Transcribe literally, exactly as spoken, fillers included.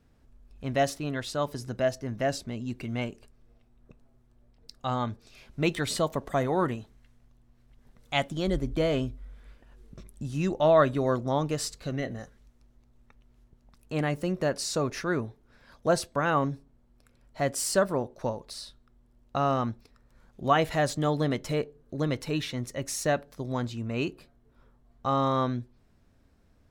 Investing in yourself is the best investment you can make. Um, make yourself a priority. At the end of the day, you are your longest commitment. And I think that's so true. Les Brown had several quotes. Um, life has no limita- limitations except the ones you make. Um,